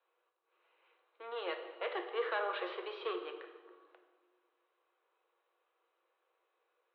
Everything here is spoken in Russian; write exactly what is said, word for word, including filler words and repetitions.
Нет, это ты хороший собеседник.